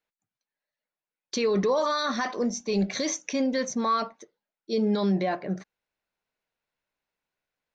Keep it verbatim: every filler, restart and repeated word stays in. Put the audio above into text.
Theodora hat uns den Christkindlesmarkt in Nürnberg empfohlen.